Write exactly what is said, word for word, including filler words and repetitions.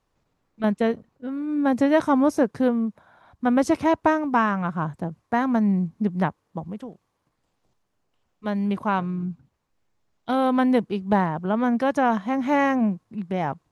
มันจะอืมมันจะได้ความรู้สึกคือมันไม่ใช่แค่แป้งบางอะค่ะแต่แป้งมันหนึบหนับบอกไม่ถูกมันมีความเออมันหนึบอีกแบบแล้วมันก็จะแห้งๆอีกแบบ